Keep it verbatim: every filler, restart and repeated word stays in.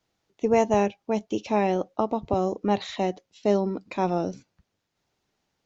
ddiweddar wedi cael o bobl merched ffilm cafodd.